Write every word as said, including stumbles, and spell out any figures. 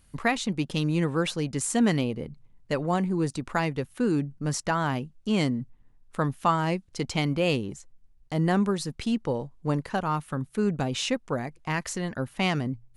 impression became universally disseminated that one who was deprived of food must die in from five to ten days, and numbers of people, when cut off from food by shipwreck, accident, or famine,